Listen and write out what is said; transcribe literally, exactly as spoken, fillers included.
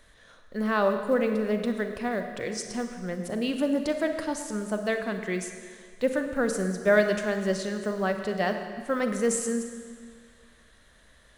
and how, according to their different characters, temperaments, and even the different customs of their countries, different persons bear the transition from life to death, from existence